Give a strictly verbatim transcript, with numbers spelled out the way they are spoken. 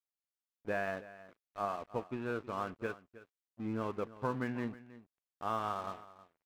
that uh, focuses on just, you know, the permanent uh,